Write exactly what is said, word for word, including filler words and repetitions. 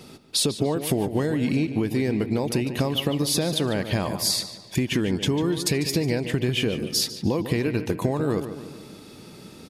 Support for Where You Eat with Ian McNulty comes from the Sazerac House, featuring tours, tasting, and traditions, located at the corner of